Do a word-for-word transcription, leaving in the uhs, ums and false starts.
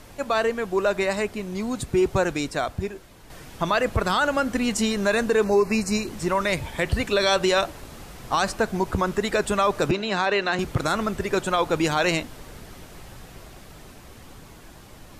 के बारे में बोला गया है कि न्यूज़पेपर बेचा। फिर हमारे प्रधानमंत्री जी नरेंद्र मोदी जी जिन्होंने हैट्रिक लगा दिया, आज तक मुख्यमंत्री का चुनाव कभी नहीं हारे, ना ही प्रधानमंत्री का चुनाव कभी हारे हैं।